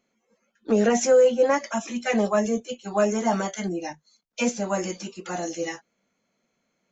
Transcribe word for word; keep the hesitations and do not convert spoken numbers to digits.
Migrazio gehienak Afrikan hegoaldetik hegoaldera ematen dira, ez hegoaldetik iparraldera.